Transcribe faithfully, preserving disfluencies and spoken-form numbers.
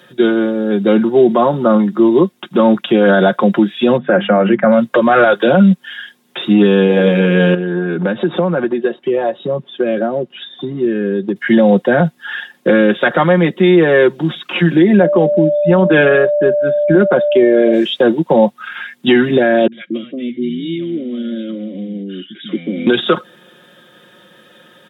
de, d'un nouveau membre dans le groupe. Donc, euh, à la composition, ça a changé quand même pas mal la donne. Puis, euh, ben c'est ça, on avait des aspirations différentes aussi euh, depuis longtemps. Euh, ça a quand même été euh, bousculé, la composition de ce disque-là, parce que euh, je t'avoue qu'on il y a eu la, la pandémie, on, on, on a sorti